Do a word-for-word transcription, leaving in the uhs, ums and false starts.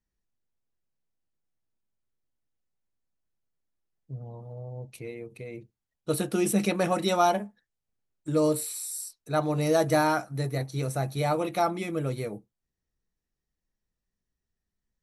No, ok, ok. Entonces tú dices que es mejor llevar los, la moneda ya desde aquí. O sea, aquí hago el cambio y me lo llevo.